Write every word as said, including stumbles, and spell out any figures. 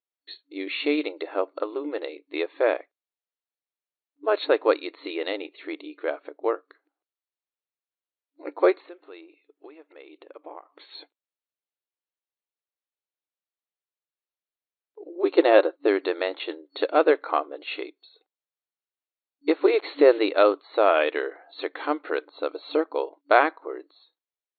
Use shading to help illuminate the effect, much like what you'd see in any three D graphic work. And quite simply, we have made a box. We can add a third dimension to other common shapes. If we extend the outside or circumference of a circle backwards,